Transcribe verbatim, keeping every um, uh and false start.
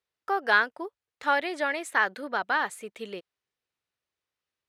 ଏକ ଗାଁକୁ ଥରେ ଜଣେ ସାଧୁବାବା ଆସିଥିଲେ ।